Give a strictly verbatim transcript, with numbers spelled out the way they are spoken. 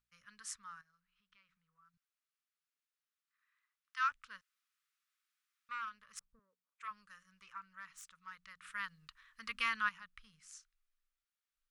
and a smile, he gave me one. Doubtless, demand a spirit stronger than the unrest of my dead friend, and again I had peace.